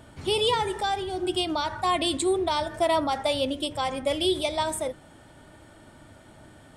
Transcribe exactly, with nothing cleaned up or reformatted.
ಹಿರಿಯ ಅಧಿಕಾರಿಯೊಂದಿಗೆ ಮಾತನಾಡಿ ಜೂನ್ ನಾಲ್ಕರ ಮತ ಎಣಿಕೆ ಕಾರ್ಯದಲ್ಲಿ ಎಲ್ಲ ಸರ್